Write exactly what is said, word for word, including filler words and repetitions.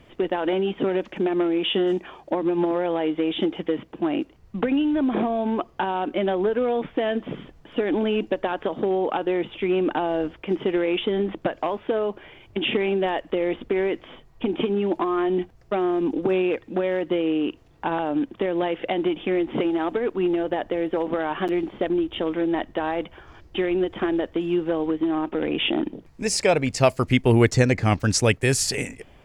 without any sort of commemoration or memorialization to this point. Bringing them home um, in a literal sense, certainly, but that's a whole other stream of considerations, but also ensuring that their spirits continue on from where, where they um, their life ended here in Saint Albert. We know that there's over one hundred seventy children that died during the time that the U-ville was in operation. This has got to be tough for people who attend a conference like this.